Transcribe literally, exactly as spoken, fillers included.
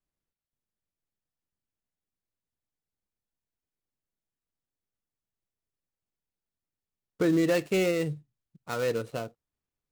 Pues mira que, a ver, o sea,